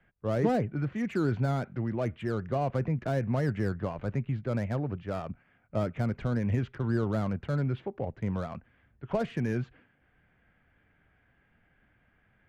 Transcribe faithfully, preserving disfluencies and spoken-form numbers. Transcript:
right? Right. The future is not, do we like Jared Goff? I think I admire Jared Goff. I think he's done a hell of a job uh, kind of turning his career around and turning this football team around. The question is,